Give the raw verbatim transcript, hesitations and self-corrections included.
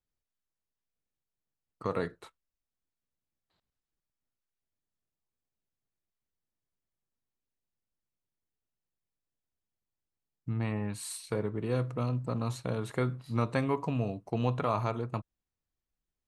Correcto. Me serviría de pronto, no sé, es que no tengo como cómo trabajarle tampoco.